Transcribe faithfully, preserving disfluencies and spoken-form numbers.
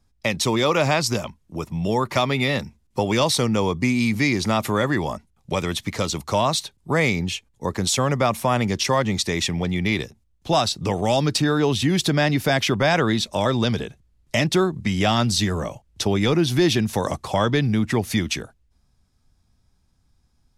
And Toyota has them, with more coming in. But we also know a B E V is not for everyone, whether it's because of cost, range, or concern about finding a charging station when you need it. Plus, the raw materials used to manufacture batteries are limited. Enter Beyond Zero, Toyota's vision for a carbon-neutral future.